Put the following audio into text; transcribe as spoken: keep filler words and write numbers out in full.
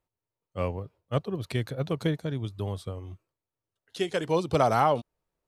Oh, what? I thought it was Kid Cu I thought Kid Cudi was doing something. Kid Cudi supposed to put out an album.